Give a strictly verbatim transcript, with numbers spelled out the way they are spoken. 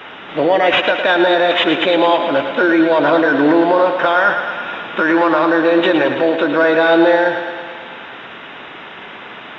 The one I stuck on that actually came off in a thirty-one hundred Lumina car, thirty-one hundred engine, they bolted right on there.